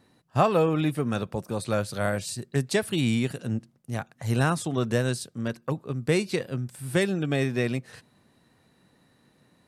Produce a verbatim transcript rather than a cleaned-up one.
Hallo lieve Metal Podcast luisteraars, Jeffrey hier. En ja, helaas zonder Dennis met ook een beetje een vervelende mededeling.